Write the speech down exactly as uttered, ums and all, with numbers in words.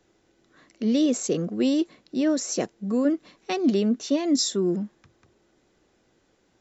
Lee Seng Wee Yeo Siak Goon and Lim thean Soo